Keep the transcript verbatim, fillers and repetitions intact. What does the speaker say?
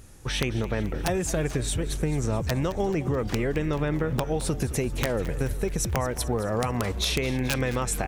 shave November. I decided to switch things up and not only grow a beard in November, but also to take care of it. The thickest parts were around my chin and my mustache.